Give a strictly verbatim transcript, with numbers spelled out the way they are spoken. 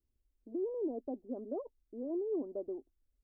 దీని నేపథ్యంలో ఏమీ ఉండదు.